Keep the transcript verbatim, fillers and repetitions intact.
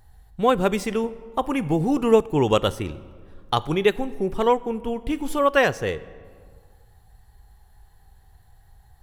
মই ভাবিছিলোঁ আপুনি বহু দূৰত ক'ৰবাত আছিল। আপুনি দেখোন সোঁফালৰ কোণটোৰ ঠিক ওচৰতে আছে।